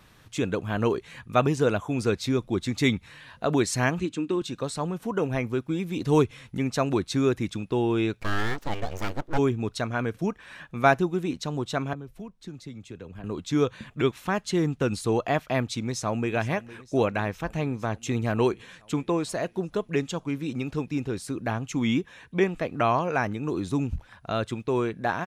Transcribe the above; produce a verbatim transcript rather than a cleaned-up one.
Chuyển động Hà Nội và bây giờ là khung giờ trưa của chương trình. À, buổi sáng thì chúng tôi chỉ có sáu mươi phút đồng hành với quý vị thôi, nhưng trong buổi trưa thì chúng tôi có thời lượng dài gấp đôi một trăm hai mươi phút. Và thưa quý vị, trong một trăm hai mươi phút chương trình Chuyển động Hà Nội trưa được phát trên tần số ép em chín mươi sáu mê ga héc của Đài Phát thanh và Truyền hình Hà Nội. Chúng tôi sẽ cung cấp đến cho quý vị những thông tin thời sự đáng chú ý. Bên cạnh đó là những nội dung uh, chúng tôi đã